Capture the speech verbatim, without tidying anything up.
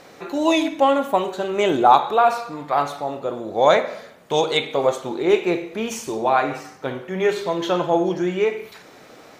કોઈ પણ ફંક્શનને લાપ્લાસ ટ્રાન્સફોર્મ કરવું હોય તો એક તો વસ્તુ એ કે પીસવાઇઝ કન્ટિન્યુઅસ ફંક્શન હોવું જોઈએ,